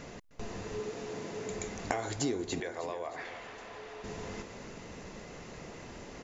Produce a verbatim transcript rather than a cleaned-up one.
А где у тебя голова?